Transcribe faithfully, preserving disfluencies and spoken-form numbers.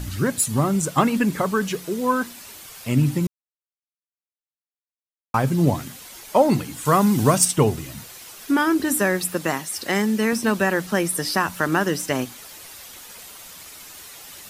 drips, runs, uneven coverage, or anything. Five and one. Only from Rust-Oleum. Mom deserves the best, and there's no better place to shop for Mother's Day